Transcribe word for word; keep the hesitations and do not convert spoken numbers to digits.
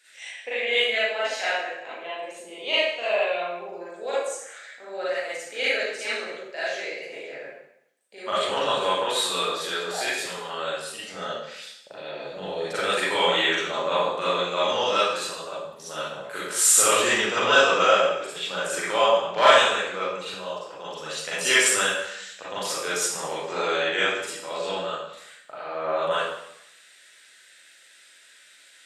проверение площадок, там, Яндекс.Директ, Google Words, вот, а теперь в эту тему идут даже ритейлеры. Маш, можно вопрос, связанный с этим, действительно, ну, интернет веком я вижу там довольно давно, да, то есть оно там, не знаю, там, как с рождения интернета, да, то есть начинается реклама, баннерная, когда начиналась, потом, значит, контекстная, потом, соответственно, вот ивенты типа Озона,